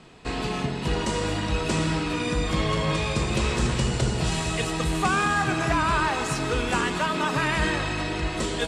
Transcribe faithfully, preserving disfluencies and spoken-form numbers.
It's the fire in the eyes, the lines on the hand.